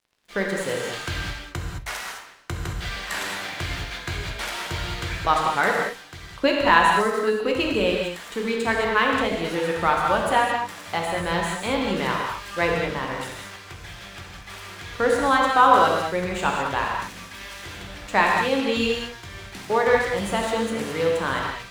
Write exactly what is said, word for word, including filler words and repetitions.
Purchases. Lost a heart? QuickPass works with Quick Engage to retarget high-intent users across WhatsApp, S M S, and email, right when it matters. Personalized follow-ups bring your shopper back. Track D M V, orders, and sessions in real time.